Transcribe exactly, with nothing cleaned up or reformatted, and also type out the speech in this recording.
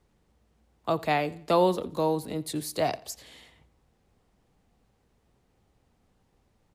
Okay, those goes into steps.